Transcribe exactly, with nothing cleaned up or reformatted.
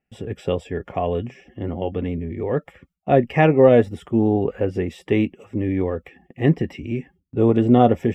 Excelsior College in Albany, New York. I'd categorize the school as a State of New York entity, though it is not officially